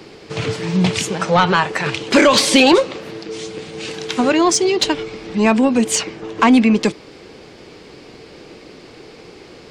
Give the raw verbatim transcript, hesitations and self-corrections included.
Klamárka. Prosím? Hovorila si niečo? Ja vôbec. Ani by mi to